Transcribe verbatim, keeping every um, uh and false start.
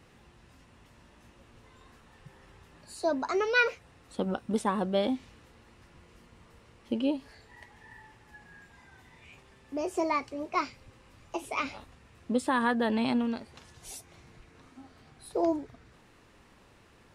Coba naman. Coba bisa be. Sige. Bisa latin ka. Isa. Bisa hada na ano na. Sub.